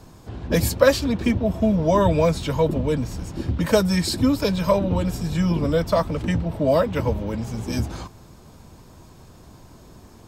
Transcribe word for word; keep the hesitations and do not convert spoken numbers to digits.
especially people who were once Jehovah's Witnesses. Because the excuse that Jehovah's Witnesses use when they're talking to people who aren't Jehovah's Witnesses is,